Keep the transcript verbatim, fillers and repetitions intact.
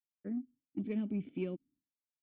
It's gonna help you feel